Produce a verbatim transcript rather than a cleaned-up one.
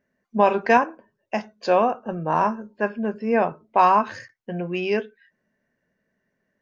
Morgan eto yma ddefnyddio bach yn wir.